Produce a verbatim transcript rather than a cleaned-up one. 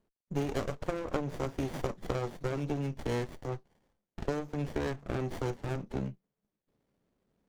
The upper and cities such as London, Chester, Coventry and Southampton.